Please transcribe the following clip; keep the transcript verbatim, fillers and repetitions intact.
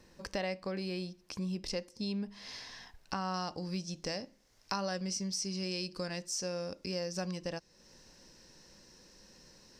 kterékoliv její knihy předtím a uvidíte, ale myslím si, že její konec je za mě teda